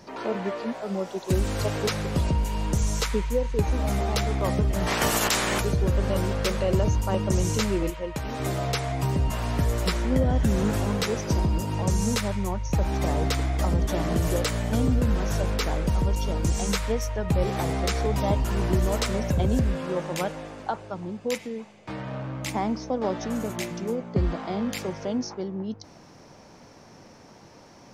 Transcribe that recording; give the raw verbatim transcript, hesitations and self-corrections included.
For booking or more details, check description. If you are facing any kind of problem in this photo, then you can tell us by commenting. We will help you. If you are new on this channel or you have not subscribed our channel yet, then you must subscribe our channel and press the bell icon so that you do not miss any video of our upcoming hotel. Thanks for watching the video till the end. So friends, will meet